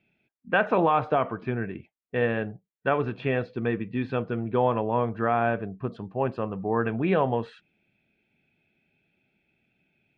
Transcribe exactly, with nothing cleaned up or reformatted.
that's a lost opportunity. And that was a chance to maybe do something, go on a long drive and put some points on the board. And we almost